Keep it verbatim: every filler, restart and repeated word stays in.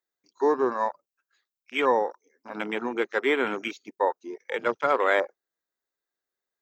Corrono io nella mia lunga carriera ne ho visti pochi e Lautaro è